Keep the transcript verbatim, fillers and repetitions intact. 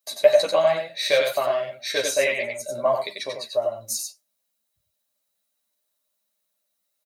to Better Buy, Surefine, Sure Savings and Market Choice brands.